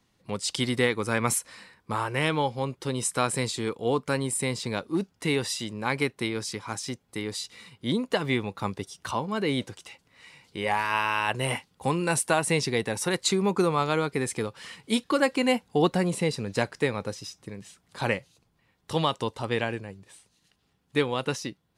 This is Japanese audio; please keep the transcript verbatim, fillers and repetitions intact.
持ちきりでございます。まあね、もう本当にスター選手大谷選手が打ってよし、投げてよし、走ってよし、インタビューも完璧、顔までいいときて、いやーね、こんなスター選手がいたらそれは注目度も上がるわけですけど、一個だけね、大谷選手の弱点を私知ってるんです。彼トマト食べられないんです。でも私